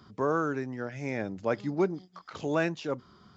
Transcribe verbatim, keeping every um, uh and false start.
bird in your hand. Like you wouldn't clench a